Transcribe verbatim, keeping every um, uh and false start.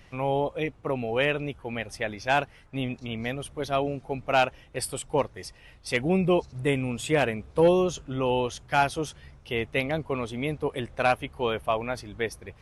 no eh, promover ni comercializar ni, ni menos pues aún comprar estos cortes. Segundo, denunciar en todos los casos que tengan conocimiento el tráfico de fauna silvestre.